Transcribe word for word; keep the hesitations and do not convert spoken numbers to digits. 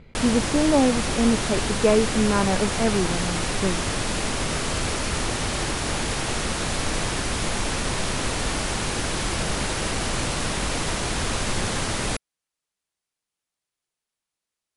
He was soon able to imitate the gait and manner of everyone on the street.